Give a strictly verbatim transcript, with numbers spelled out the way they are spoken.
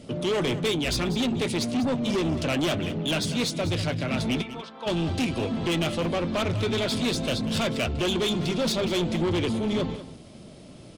Folclore, peñas, ambiente festivo y entrañable. Las fiestas de Jaca las vivimos contigo. Ven a formar parte de las fiestas Jaca del veintidós al veintinueve de junio.